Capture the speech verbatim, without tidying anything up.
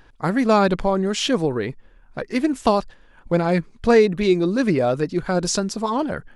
I relied upon your chivalry. I even thought, when I played being Olivia, that you had a sense of honor.